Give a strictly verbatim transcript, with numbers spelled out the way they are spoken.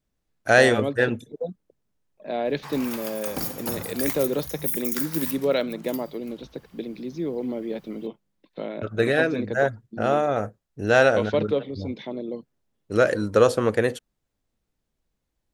ايوه فعملت فهمت. كده. عرفت ان ان ان انت لو دراستك كانت بالانجليزي بتجيب ورقه من الجامعه تقول ان دراستك كانت بالانجليزي وهم بيعتمدوها. طب ده فانا حظي ان جامد كانت ده. بالانجليزي. اه لا لا انا، فوفرت بقى فلوس امتحان اللغه. لا الدراسه ما كانتش